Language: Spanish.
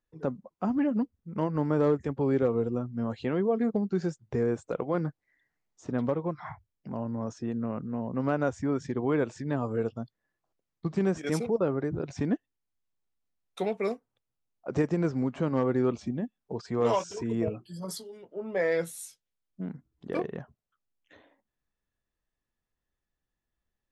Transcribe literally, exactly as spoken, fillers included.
Tam- Ah, mira, no, no, no me he dado el tiempo de ir a verla. Me imagino igual que como tú dices, debe estar buena. Sin embargo, no, no, no, así, no, no, no me ha nacido decir voy a ir al cine a verla. ¿Tú tienes ¿Y eso? tiempo de haber ido al cine? ¿Cómo, perdón? ¿A ti ya tienes mucho de no haber ido al cine? ¿O si No, has tengo como ido? quizás un, un mes. Mm, ya, ya, ¿Tú? ya.